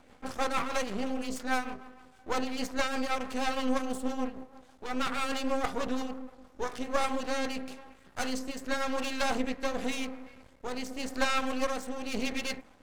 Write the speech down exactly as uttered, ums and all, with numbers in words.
دخل عليهم الإسلام، وللإسلام أركان وأصول ومعالم وحدود، وقوام ذلك الاستسلام لله بالتوحيد، والاستسلام لرسوله